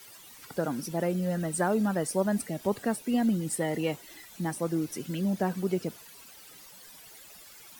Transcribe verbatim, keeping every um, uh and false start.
v ktorom zverejňujeme zaujímavé slovenské podcasty a minisérie. V nasledujúcich minútach budete